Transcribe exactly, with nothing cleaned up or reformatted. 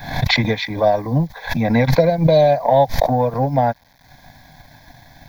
egységesé válunk ilyen értelemben, akkor román